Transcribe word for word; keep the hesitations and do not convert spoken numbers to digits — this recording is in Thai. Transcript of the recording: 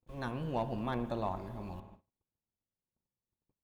หนังหัวผมมันตลอดนะครับหมอ